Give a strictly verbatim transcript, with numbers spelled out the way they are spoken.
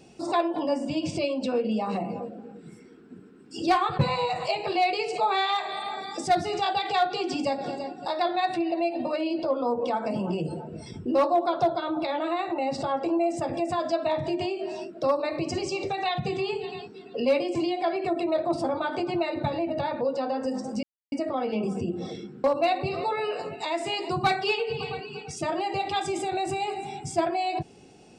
उसका नज़दीक से एंजॉय लिया है। यहाँ पे एक लेडीज़ को है सबसे ज़्यादा क्या होती है झिझक, अगर मैं फील्ड में गई तो लोग क्या कहेंगे। लोगों का तो काम कहना है। मैं स्टार्टिंग में सर के साथ जब बैठती थी तो मैं पिछली सीट पे बैठती थी लेडीज़ लिए कभी, क्योंकि मेरे को शर्म आती थी। मैंने पहले ही बताया बहुत ज़्यादा झिझक वाली लेडीज़ थी। तो मैं बिल्कुल ऐसे दुबकी, सर ने देखा शीशे में से, सर ने एक